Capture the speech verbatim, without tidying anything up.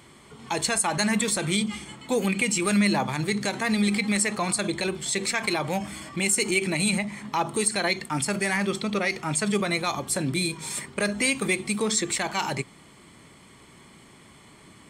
अच्छा साधन है जो सभी को उनके जीवन में लाभान्वित करता है। निम्नलिखित में से कौन सा विकल्प शिक्षा के लाभों में से एक नहीं है? आपको इसका राइट आंसर देना है दोस्तों। तो राइट आंसर जो बनेगा ऑप्शन बी, प्रत्येक व्यक्ति को शिक्षा का अधिकार